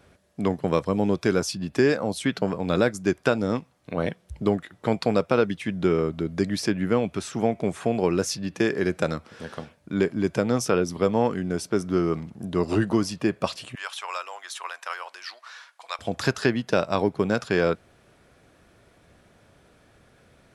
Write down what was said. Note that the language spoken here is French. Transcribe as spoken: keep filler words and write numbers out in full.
Donc, on va vraiment noter l'acidité. Ensuite, on, on a l'axe des tanins. Ouais. Donc, quand on n'a pas l'habitude de, de déguster du vin, on peut souvent confondre l'acidité et les tanins. D'accord. Les, les tanins, ça laisse vraiment une espèce de, de rugosité particulière sur la langue et sur l'intérieur des joues qu'on apprend très très vite à, à reconnaître et à